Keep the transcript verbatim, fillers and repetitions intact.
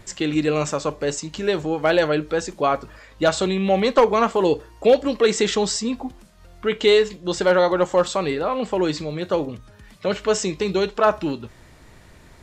que ele iria lançar só P S cinco e levou, vai levar ele pro P S quatro. E a Sony em momento algum ela falou, compre um PlayStation cinco porque você vai jogar God of War só nele. Ela não falou isso em momento algum. Então tipo assim, tem doido pra tudo.